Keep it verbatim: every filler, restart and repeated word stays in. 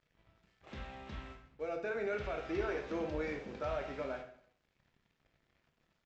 Bueno, terminó el partido y estuvo muy disputado aquí con la